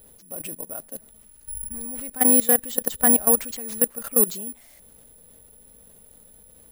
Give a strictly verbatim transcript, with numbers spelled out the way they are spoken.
bardziej bogaty. Mówi Pani, że pisze też Pani o uczuciach zwykłych ludzi.